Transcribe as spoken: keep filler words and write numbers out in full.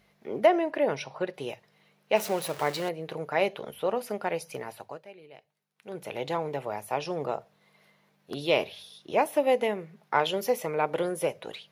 Dă-mi un creion și o hârtie. I-a smuls o pagină dintr-un caiet unsuros în care își ținea socotelile. Nu înțelegea unde voia să ajungă. Ieri, ia să vedem, ajunsesem la brânzeturi.